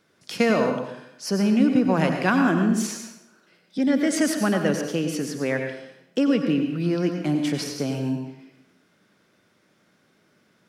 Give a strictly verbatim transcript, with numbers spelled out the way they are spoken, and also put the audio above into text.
killed, so they knew people had guns. You know, this is one of those cases where it would be really interesting